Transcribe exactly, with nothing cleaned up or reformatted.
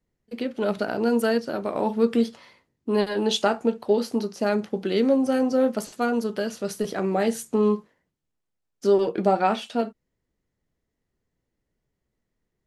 gibt und auf der anderen Seite aber auch wirklich eine, eine Stadt mit großen sozialen Problemen sein soll. Was war denn so das, was dich am meisten so überrascht hat?